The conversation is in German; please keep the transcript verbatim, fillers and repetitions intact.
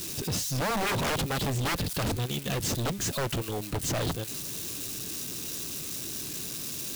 ist so hochautomatisiert, dass man ihn als linksautonom bezeichnet.